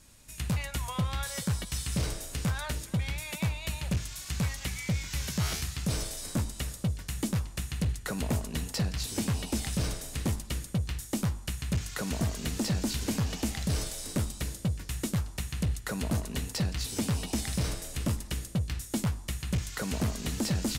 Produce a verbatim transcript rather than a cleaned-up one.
Come on and touch